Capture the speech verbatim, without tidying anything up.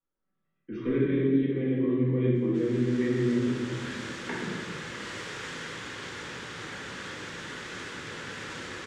Euskal Herriaren bilakaera ekonomikoaren oinarri berriaren inguruan.